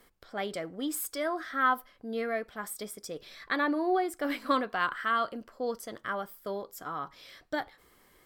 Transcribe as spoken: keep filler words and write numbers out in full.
Play-Doh. We still have neuroplasticity, and I'm always going on about how important our thoughts are, but